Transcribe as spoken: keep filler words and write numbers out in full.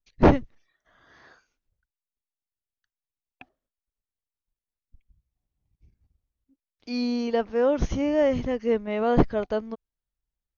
Y la peor ciega es la que me va descartando